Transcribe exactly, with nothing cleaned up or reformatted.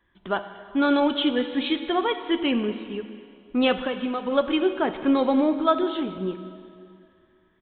но научилась существовать с этой мыслью. Необходимо было привыкать к новому укладу жизни.